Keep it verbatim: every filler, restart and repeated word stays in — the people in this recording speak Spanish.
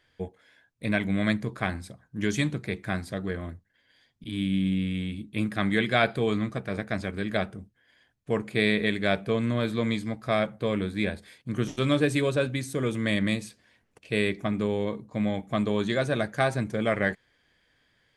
en algún momento cansa. Yo siento que cansa, huevón. Y en cambio el gato, vos nunca te vas a cansar del gato, porque el gato no es lo mismo cada, todos los días. Incluso no sé si vos has visto los memes que cuando, como cuando vos llegas a la casa, entonces la reacción